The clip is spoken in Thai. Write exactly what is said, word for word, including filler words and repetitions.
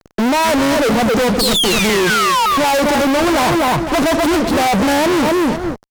หน้านี้เป็นคนเป็นปกติดีใครจะไปรู้ล่ะว่าเขาเป็นแบบนั้น